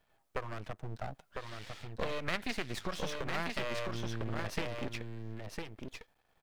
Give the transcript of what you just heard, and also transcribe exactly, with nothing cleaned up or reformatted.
per un'altra puntata. Per un'altra puntata. Eh, Memphis il discorso secondo me è semplice. È semplice.